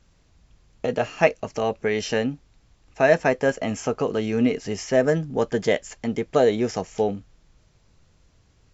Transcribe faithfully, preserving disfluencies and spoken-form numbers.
at the height of the operation firefighters encircled the units with seven water jets and deployed the use of foam